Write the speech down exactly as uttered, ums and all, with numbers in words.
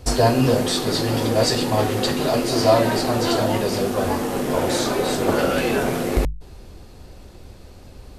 Standard, deswegen lasse ich mal den Titel anzusagen, das kann sich dann jeder selber aussuchen.